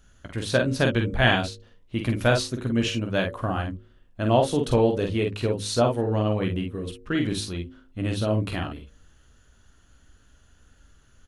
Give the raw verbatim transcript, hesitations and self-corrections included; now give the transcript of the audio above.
After sentence had been passed, he confessed the commission of that crime and also told that he had killed several runaway Negroes previously in his own county.